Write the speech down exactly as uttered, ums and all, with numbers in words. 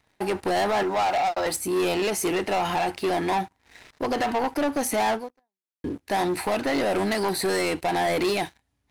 que pueda evaluar a ver si él le sirve trabajar aquí o no. Porque tampoco creo que sea algo tan fuerte llevar un negocio de panadería.